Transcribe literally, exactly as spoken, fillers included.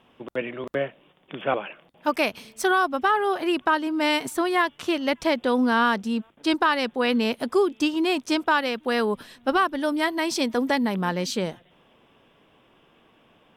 လူပဲဒီလိုပဲယူဆပါတယ်ဟုတ်ကဲ့ဆိုတော့ဘဘတို့အဲ့ဒီပါလီမန်အစိုးရခေတ်လက်ထက်တုန်းကဒီကျင်းပတဲ့ပွဲနဲ့အခုဒီနေ့ကျင်းပတဲ့ပွဲကိုဘဘဘယ်လိုများနှိုင်းယှဉ်သုံးသပ်နိုင်ပါလဲရှင့်